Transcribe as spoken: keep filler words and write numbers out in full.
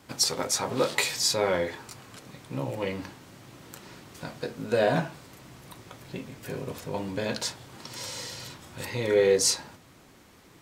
So let's have a look. So ignoring that bit there, completely peeled off the wrong bit. But here is